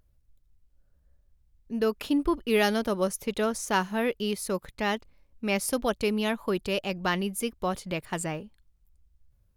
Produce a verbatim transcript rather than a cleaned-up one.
দক্ষিণ পূব ইৰাণত অৱস্থিত শ্বাহৰ ই ছোখটাত মেছোপটেমিয়াৰ সৈতে এক বাণিজ্যিক পথ দেখা যায়।